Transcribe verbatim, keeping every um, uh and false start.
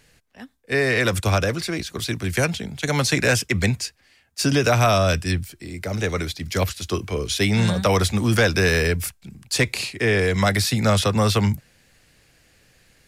Ja. Øh, eller hvis du har et Apple T V, så kan du se det på dit fjernsyn. Så kan man se deres event. Tidligere, der har det, i gamle dage var det Steve Jobs, der stod på scenen, mm. og der var der sådan udvalgte tech-magasiner og sådan noget, som